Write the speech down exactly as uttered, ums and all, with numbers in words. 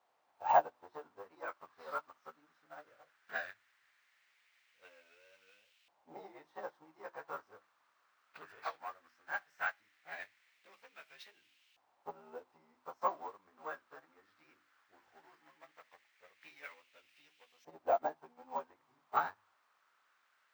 حالة تجلبرية كثيرة نقصد الاجتماعية. مي سياسة ميديا كترزر كيف أو معظم الصناعات الساعتين ثم فشل التي تصور من تنمية جديد والخروج من منطقة الترقيع والتنفيذ وتصنيف الأعمال بالمنوال الجديد.